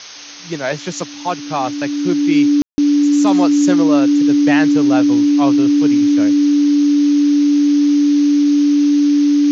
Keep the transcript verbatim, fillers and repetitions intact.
you know, it's just a podcast that could be somewhat similar to the banter levels of the Footy Show.